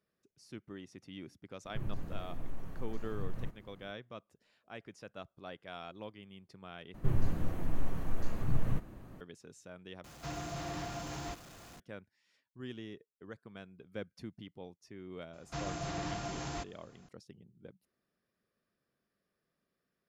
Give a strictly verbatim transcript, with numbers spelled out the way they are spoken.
super easy to use, because I'm not a coder or technical guy, but I could set up like a login into my services, and they have I can really recommend Web two people to uh, start if they are interested in Web.